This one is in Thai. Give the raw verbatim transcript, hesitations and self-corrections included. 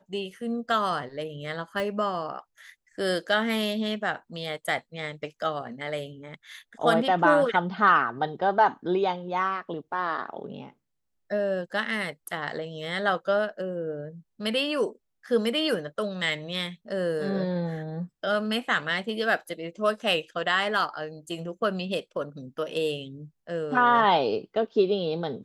ดีขึ้นก่อนอะไรอย่างเงี้ยแล้วค่อยบอกคือก็ให้ให้แบบเมียจัดงานไปก่อนอะไรอย่างเงี้ยคโอ้ยแต่นที่พูด บางคำถามมันก็แบบเรียงยากหรือเปล่าเนี่ยเออก็อาจจะอะไรเงี้ยเราก็เออไม่ได้อยู่คือไม่ได้อยู่ณตรงนั้นเนี่ยเอออืมก็ไม่สามารถที่จะแบบจะไปโทษใครเขาได้หรอกเอาจริงๆทุกคนมีเหตุผลของตัวเองเออใช่ก็คิดอย่างนี้เหมือน